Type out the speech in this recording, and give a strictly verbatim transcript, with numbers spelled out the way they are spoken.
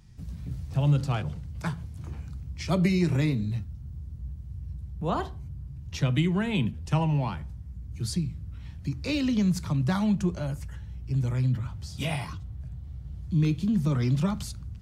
Tell him the title. Ah, Chubby Rain. What? Chubby Rain. Tell him why. You see, the aliens come down to Earth in the raindrops. Yeah. Making the raindrops